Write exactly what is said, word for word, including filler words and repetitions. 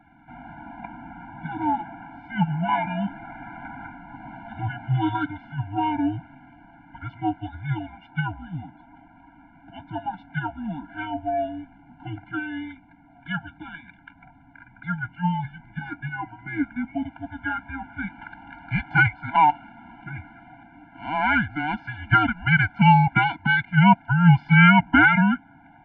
Silverado. You know he pulled like a Silverado, but this motherfucker, he on them steroids. I'm talking about steroids, heroin, cocaine, everything. Every drug you can goddamn imagine, that motherfucker goddamn take. He takes it off. Alright, now I see you got a mini tube out back here, fuel cell, battery.